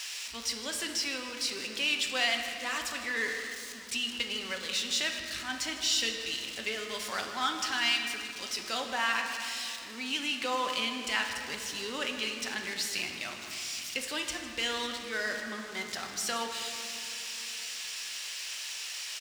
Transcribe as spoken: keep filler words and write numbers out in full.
people to listen to, to engage with. That's what your deepening relationship content should be. Available for a long time for people to go back, really go in depth with you and getting to understand you. It's going to build your momentum. So